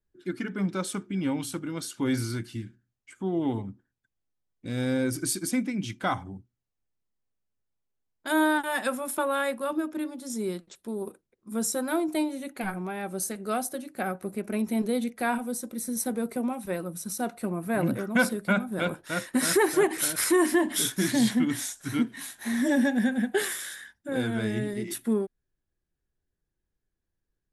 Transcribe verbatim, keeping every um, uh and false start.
Eu queria perguntar a sua opinião sobre umas coisas aqui. Tipo, é, c- você entende carro? Ah, eu vou falar igual meu primo dizia, tipo, você não entende de carro, mas você gosta de carro, porque para entender de carro você precisa saber o que é uma vela. Você sabe o que é uma vela? Eu não sei o que é uma vela. Justo. É, É, velho. tipo,